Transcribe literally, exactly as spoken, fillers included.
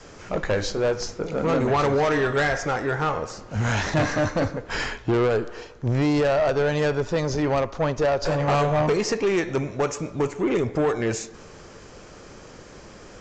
Okay, so that's... The, well, that you want to water your grass, not your house. You're right. The, uh, are there any other things that you want to point out to anyone? Uh, basically, the, what's, what's really important is